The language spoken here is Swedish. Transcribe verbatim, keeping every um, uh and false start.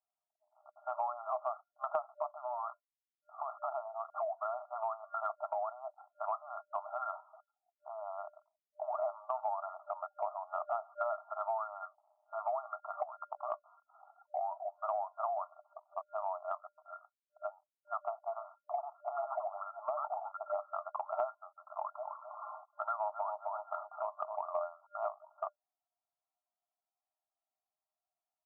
det var ju, alltså, jag tänkte på att det var första helgen i oktober, det var ju för Göteborg, det var utomhus. Eh, och ändå var det liksom ett par hundra personer, så det var ju, det var ju mycket folk på plats. Och, och bra drag liksom, så det var jävligt kul. Men jag tänkte att det får vi lite mer konsekvens när det kommer ut en mycket folk. Men det var fan så en känsla att det var jävligt.